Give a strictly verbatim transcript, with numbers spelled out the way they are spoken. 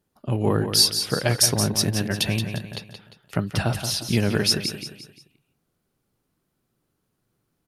Awards for Excellence in Entertainment from Tufts University.